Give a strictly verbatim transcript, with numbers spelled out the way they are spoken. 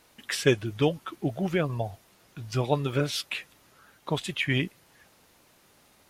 Il succède donc au gouvernement Drnovšek constitué